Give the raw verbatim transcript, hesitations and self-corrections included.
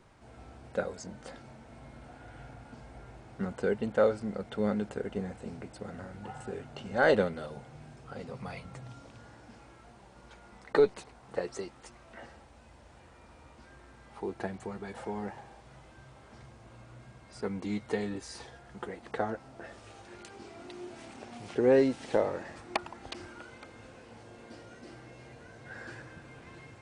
thousand. Not thirteen thousand or two hundred thirteen, I think it's one hundred thirty. I don't know. I don't mind. Good, that's it. Full-time four by four. Some details. Great car. Great car.